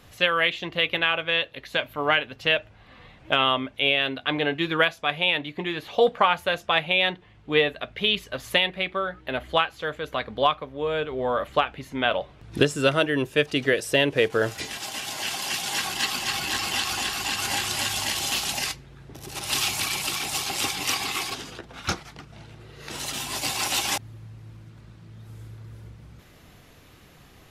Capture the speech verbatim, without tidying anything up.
serration taken out of it, except for right at the tip. Um, and I'm gonna do the rest by hand. You can do this whole process by hand with a piece of sandpaper and a flat surface like a block of wood or a flat piece of metal. This is one hundred fifty grit sandpaper.